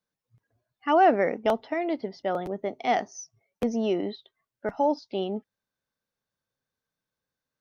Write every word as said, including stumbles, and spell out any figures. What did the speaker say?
However, the alternative spelling with an "s" is used for Holstein.